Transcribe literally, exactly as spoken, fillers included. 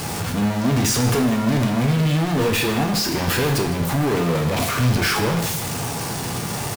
on a des centaines de milliers, des millions de références, et en fait, du coup, avoir plus de choix,